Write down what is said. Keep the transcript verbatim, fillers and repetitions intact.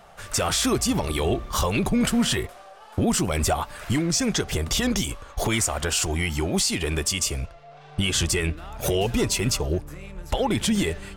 加射击网游横空出世，无数玩家涌向这片天地，挥洒着属于游戏人的激情，一时间火遍全球。堡垒之夜